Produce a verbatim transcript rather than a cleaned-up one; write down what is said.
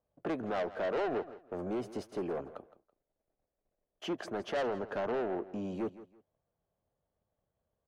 пригнал корову вместе с теленком. Чик сначала на корову и ее